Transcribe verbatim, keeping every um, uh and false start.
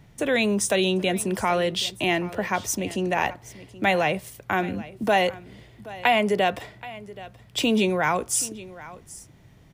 considering studying dance in college and perhaps making that my life. Um, but I ended up changing routes